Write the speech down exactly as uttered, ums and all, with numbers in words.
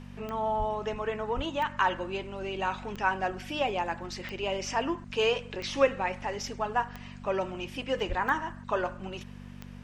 de Moreno Bonilla al Gobierno de la Junta de Andalucía y a la Consejería de Salud que resuelva esta desigualdad con los municipios de Granada, con los municipios